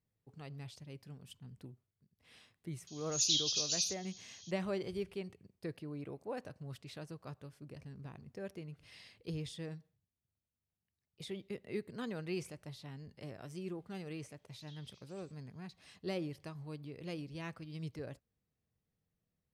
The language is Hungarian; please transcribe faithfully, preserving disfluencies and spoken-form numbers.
nagymesterei, tudom, most nem túl peaceful orosz írókról beszélni, de hogy egyébként tök jó írók voltak, most is azok, attól függetlenül bármi történik, és, és hogy ők nagyon részletesen, az írók nagyon részletesen, nem csak az orosz, mindenki más, leírta, hogy leírják, hogy ugye mi történt.